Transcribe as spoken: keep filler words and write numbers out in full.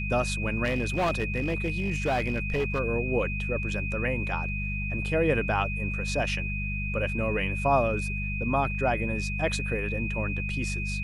Thus, when rain is wanted, they make a huge dragon of paper or wood to represent the rain god, and carry it about in procession. But if no rain follows, the mock dragon is execrated and torn to pieces.